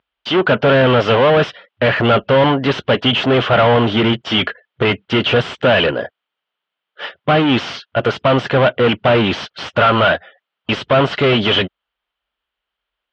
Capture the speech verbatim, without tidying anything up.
которая называлась «Эхнатон, деспотичный фараон-еретик, предтеча Сталина». Паис, от испанского «эль паис» — «страна», испанская ежедневная